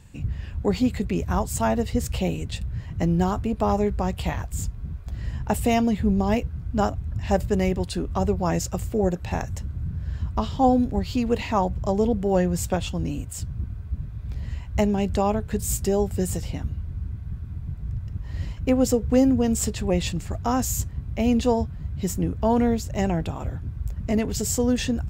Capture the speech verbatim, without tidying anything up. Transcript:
where he could be outside of his cage and not be bothered by cats, a family who might not have been able to otherwise afford a pet, a home where he would help a little boy with special needs. And my daughter could still visit him. It was a win-win situation for us, Angel, his new owners, and our daughter, and it was a solution